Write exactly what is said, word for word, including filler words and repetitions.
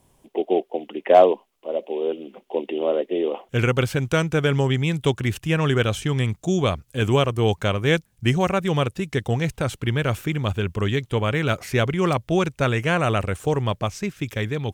un poco complicado para poder continuar aquello. El representante del Movimiento Cristiano Liberación en Cuba, Eduardo Cardet, dijo a Radio Martí que con estas primeras firmas del Proyecto Varela se abrió la puerta legal a la reforma pacífica y democrática